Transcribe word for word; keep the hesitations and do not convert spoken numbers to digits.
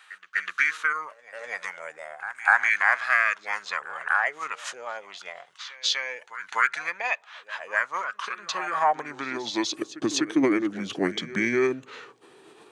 And to be fair, all of them are long. I mean, I've had ones that were an hour to four hours long. So I'm breaking them up. However, I couldn't tell you how many videos this particular interview is going to be in.